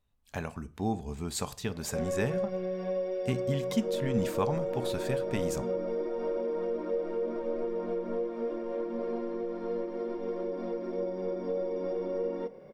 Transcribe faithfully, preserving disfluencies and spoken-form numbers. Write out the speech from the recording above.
Alors le pauvre veut sortir de sa misère, et il quitte l'uniforme pour se faire paysan.